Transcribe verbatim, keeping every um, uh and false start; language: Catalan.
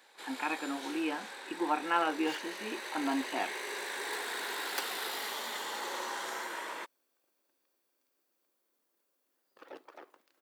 encara que no volia, i governar la diòcesi amb encert.